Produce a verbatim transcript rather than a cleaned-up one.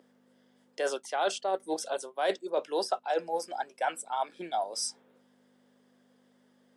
Der Sozialstaat wuchs also weit über bloße Almosen an die ganz Armen hinaus.